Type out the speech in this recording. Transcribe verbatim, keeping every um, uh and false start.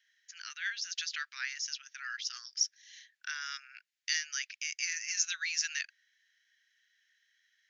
and others is just our biases within ourselves. Um, and like it, it is the reason that